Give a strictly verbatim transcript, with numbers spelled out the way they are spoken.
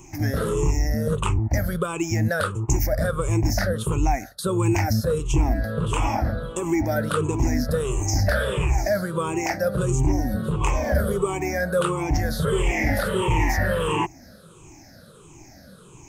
Man, everybody unite to forever in the search for light. So when I say jump, jump, everybody in the place dance, everybody in the place move, everybody in the world just scream, scream, scream.